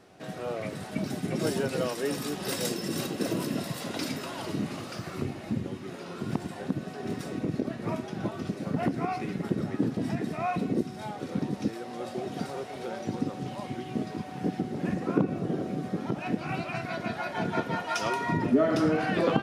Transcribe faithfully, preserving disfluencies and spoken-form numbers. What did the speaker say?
Uma general vez Дякую.